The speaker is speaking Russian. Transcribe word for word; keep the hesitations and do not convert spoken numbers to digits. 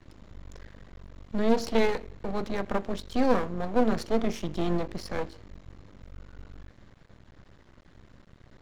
Но если вот я пропустила, могу на следующий день написать.